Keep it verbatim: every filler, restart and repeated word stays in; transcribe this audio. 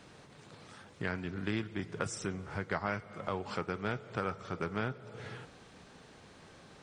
يعني الليل بيتقسم هجعات أو خدمات، ثلاث خدمات.